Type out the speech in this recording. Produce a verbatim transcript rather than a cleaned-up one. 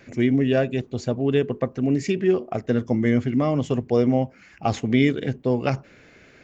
Incluimos ya que esto se apure por parte del municipio. Al tener convenio firmado, nosotros podemos asumir estos gastos.